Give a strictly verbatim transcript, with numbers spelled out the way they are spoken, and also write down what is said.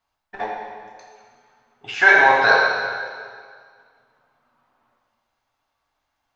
Еще и вот это.